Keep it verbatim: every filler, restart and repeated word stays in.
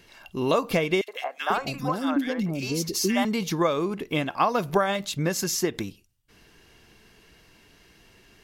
Located at ninety-one hundred East Sandage Road in Olive Branch, Mississippi.